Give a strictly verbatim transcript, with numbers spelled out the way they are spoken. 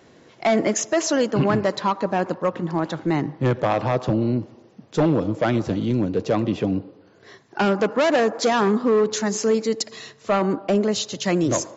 And especially the one that talk about the broken heart of man. 因为把它从中文翻译成英文的江弟兄。Uh, the brother Jiang who translated from English to Chinese. No,